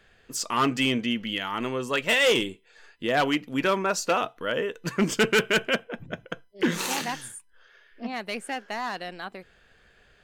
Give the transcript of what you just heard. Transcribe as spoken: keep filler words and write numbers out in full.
on D and D Beyond and was like, hey, yeah, we we done messed up, right? Yeah, that's yeah, they said that and other